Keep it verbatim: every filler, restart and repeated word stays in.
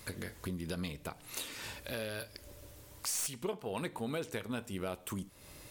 quindi da Meta, eh, si propone come alternativa a Twitter.